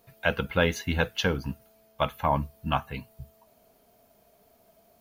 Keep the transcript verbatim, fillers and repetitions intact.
at the place he had chosen, but found nothing.